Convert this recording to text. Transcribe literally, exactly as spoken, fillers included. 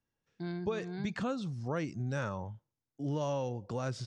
Mm-hmm. But because right now, low glasses